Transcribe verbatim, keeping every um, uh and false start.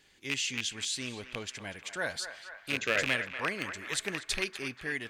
issues we're seeing with post-traumatic stress and right. traumatic brain injury. It's going to take a period of